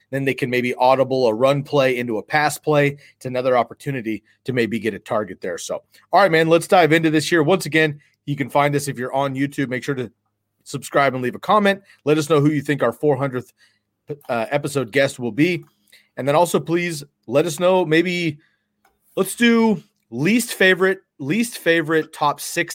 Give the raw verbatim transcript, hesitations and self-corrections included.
then they can maybe audible a run play into a pass play. It's another opportunity to maybe get a target there. So, all right, man, let's dive into this here. Once again, you can find us if you're on YouTube. Make sure to subscribe and leave a comment. Let us know who you think our four hundredth uh, episode guest will be. And then also, please let us know, maybe let's do least favorite, least favorite top six